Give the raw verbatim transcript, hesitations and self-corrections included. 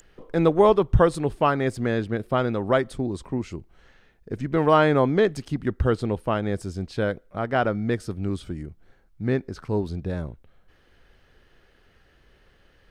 In the world of personal finance management, finding the right tool is crucial. If you've been relying on Mint to keep your personal finances in check, I got a mix of news for you. Mint is closing down.